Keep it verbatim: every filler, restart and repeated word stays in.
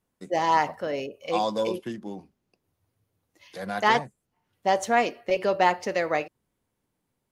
Exactly. All it, those it, people, they're not that, there. That's right. They go back to their regular